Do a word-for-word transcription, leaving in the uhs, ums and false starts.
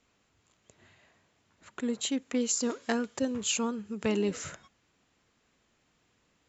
включи песню элтон джон белив